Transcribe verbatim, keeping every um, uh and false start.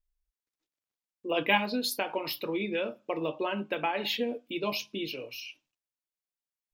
La casa està construïda per la planta baixa i dos pisos.